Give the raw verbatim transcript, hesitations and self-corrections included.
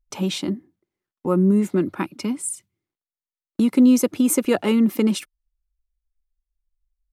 meditation or a movement practice. You can use a piece of your own finished